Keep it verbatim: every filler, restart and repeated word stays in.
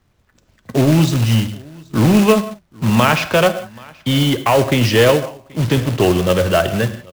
o uso de luva, máscara e álcool em gel o tempo todo, na verdade, né?